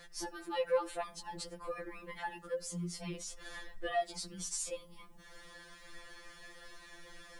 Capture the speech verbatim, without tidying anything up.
Some of my girlfriends went to the courtroom and had a glimpse of his face, but I just missed seeing him.